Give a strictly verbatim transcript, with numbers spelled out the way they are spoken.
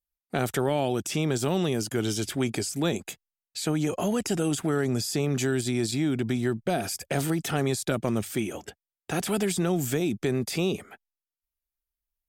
After all, a team is only as good as its weakest link, so you owe it to those wearing the same jersey as you to be your best every time you step on the field. That's why there's no vape in team.